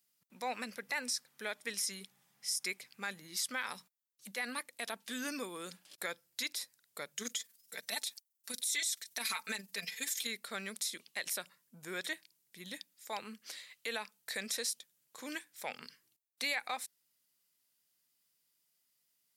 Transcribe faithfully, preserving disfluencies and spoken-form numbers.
hvor man på dansk blot vil sige, stik mig lige smøret. I Danmark er der bydemåde, gør dit, gør dut, gør dat. På tysk, der har man den høflige konjunktiv, altså würde, ville formen, eller könntest, kunne formen. Det er ofte